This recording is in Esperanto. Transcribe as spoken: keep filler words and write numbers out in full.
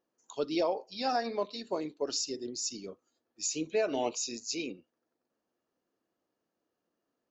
Hodiaŭ ia ajn motivojn por sia demisio, vi simple anoncis ĝin.